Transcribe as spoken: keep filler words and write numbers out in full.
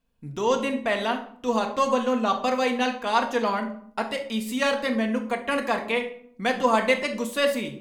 ਦੋ ਦਿਨ ਪਹਿਲਾਂ ਤੁਹਾਤੋਂ ਵੱਲੋਂ ਲਾਪਰਵਾਹੀ ਨਾਲ ਕਾਰ ਚਲਾਉਣ ਅਤੇ ਈ ਸੀ ਆਰ 'ਤੇ ਮੈਨੂੰ ਕੱਟਣ ਕਰਕੇ ਮੈਂ ਤੁਹਾਡੇ 'ਤੇ ਗੁੱਸੇ ਸੀ।